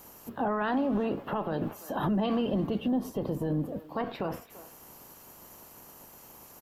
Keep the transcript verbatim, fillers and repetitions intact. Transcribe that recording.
Arani Province are mainly indigenous citizens of Quechua.